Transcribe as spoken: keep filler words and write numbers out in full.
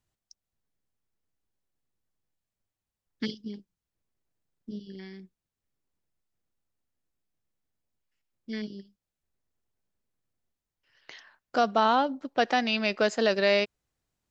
हम्म। हम्म। हम्म। कबाब पता नहीं, मेरे को ऐसा लग रहा है